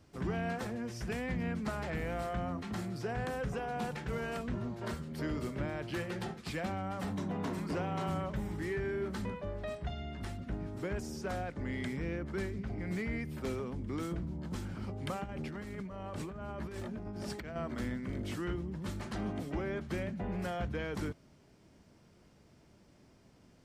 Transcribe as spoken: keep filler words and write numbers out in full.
Resting in my arms as I thrill to the magic charms of you. Beside me here beneath the blue, my dream of love is coming true. Within a desert